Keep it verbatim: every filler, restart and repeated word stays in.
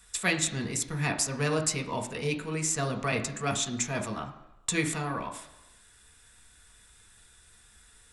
Frenchman is perhaps a relative of the equally celebrated Russian traveller. Too far off.